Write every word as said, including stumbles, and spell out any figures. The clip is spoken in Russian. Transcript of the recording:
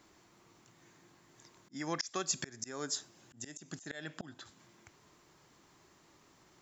И вот что теперь делать? Дети потеряли пульт.